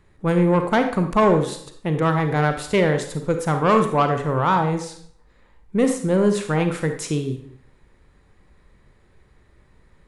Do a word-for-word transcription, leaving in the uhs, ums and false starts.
When we were quite composed, and Dora had gone upstairs to put some rose water to her eyes, Miss Millis rang for tea.